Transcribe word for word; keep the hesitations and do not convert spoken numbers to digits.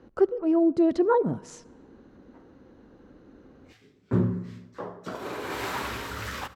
Couldn't we all do it among us?